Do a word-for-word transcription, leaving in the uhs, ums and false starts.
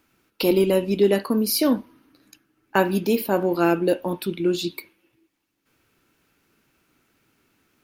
Quel est l'avis de la commission ? Avis défavorable en toute logique.